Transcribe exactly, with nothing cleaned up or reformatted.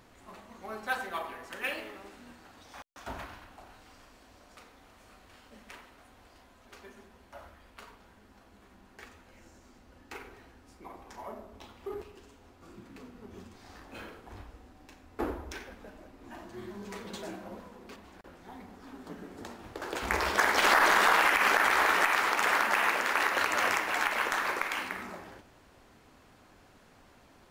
One testing objects, okay? It's not hard.